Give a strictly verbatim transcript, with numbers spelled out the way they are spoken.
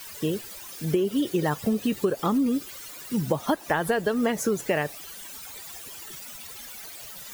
कि देही इलाकों की पुरअमनी बहुत ताज़ा दम महसूस कराती।